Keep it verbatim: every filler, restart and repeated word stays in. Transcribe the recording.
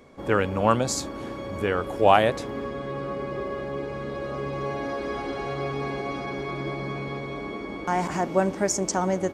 They're enormous, they're quiet. I had one person tell me that